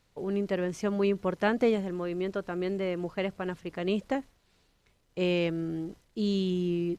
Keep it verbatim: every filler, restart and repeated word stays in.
una intervención muy importante, ella es del movimiento también de mujeres panafricanistas, eh, y